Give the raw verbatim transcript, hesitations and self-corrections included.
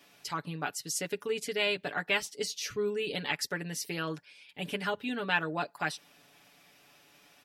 talking about specifically today, but our guest is truly an expert in this field and can help you no matter what question